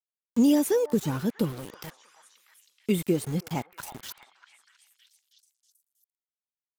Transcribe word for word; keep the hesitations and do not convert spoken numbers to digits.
Niyazın qucağı doluydu. Üz-gözünü tərk qısmışdı.